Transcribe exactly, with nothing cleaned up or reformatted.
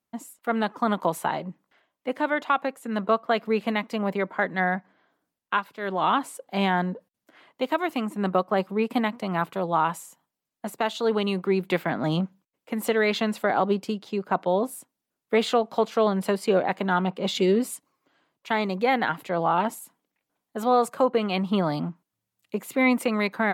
from the clinical side. They cover topics in the book like reconnecting with your partner after loss, and they cover things in the book like reconnecting after loss, especially when you grieve differently, considerations for L G B T Q couples, racial, cultural, and socioeconomic issues, trying again after loss, as well as coping and healing, experiencing recurrent